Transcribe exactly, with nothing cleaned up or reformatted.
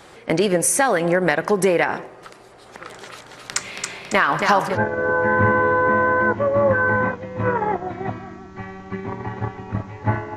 and even selling your medical data. Now, now health.